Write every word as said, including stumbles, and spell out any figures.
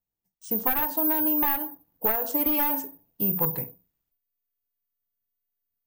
Si fueras un animal, ¿cuál serías y por qué?